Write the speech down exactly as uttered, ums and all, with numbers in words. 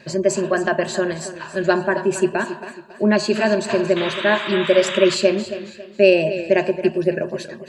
dos-centes cinquanta persones doncs, van participar, una xifra doncs, que ens demostra interès creixent per, per aquest tipus de proposta.